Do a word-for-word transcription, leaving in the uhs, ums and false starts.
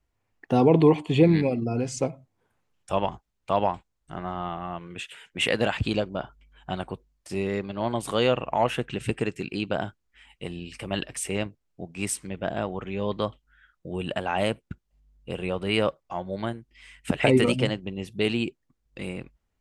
انت برضو رحت جيم مم. ولا لسه؟ طبعا. طبعا. انا مش مش قادر احكي لك بقى. انا كنت من وانا صغير عاشق لفكره الايه بقى، الكمال الاجسام والجسم بقى والرياضه والالعاب الرياضيه عموما. فالحته ايوه دي ايوه. كانت بالنسبه لي